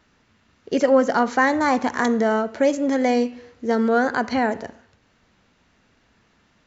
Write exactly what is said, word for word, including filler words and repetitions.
It was a fine night, and presently the moon appeared.